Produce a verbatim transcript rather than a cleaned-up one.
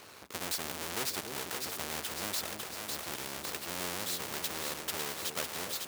producing a holistic look at the financial insight, including breaking news, original editorial perspectives,